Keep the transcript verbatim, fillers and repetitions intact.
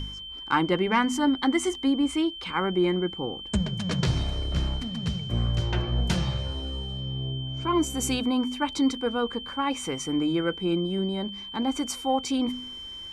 I'm Debbie Ransom, and this is B B C Caribbean Report. France this evening threatened to provoke a crisis in the European Union unless its fourteen